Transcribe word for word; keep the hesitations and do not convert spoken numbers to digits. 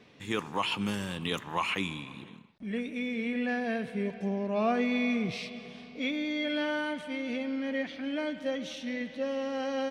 الرحمن الرحيم لإيلاف قريش إيلافهم رحلة الشتاء